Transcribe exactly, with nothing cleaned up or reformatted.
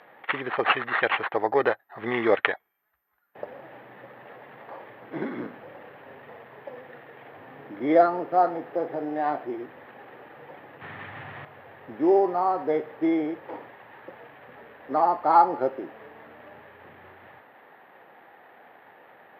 тысяча девятьсот шестьдесят шестого года в Нью-Йорке. Jiangsa Sannyasi, Jo na Dekti na Kamkhati.